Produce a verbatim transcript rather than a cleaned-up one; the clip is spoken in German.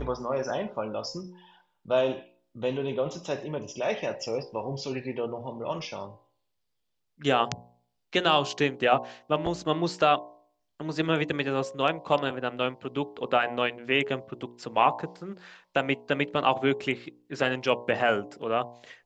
was Neues einfallen lassen, weil wenn du die ganze Zeit immer das Gleiche erzählst, warum soll ich die da noch einmal anschauen? Ja, genau, stimmt, ja. Man muss, man muss da, man muss immer wieder mit etwas Neuem kommen, mit einem neuen Produkt oder einem neuen Weg, ein Produkt zu marketen, damit, damit man auch wirklich seinen Job behält, oder?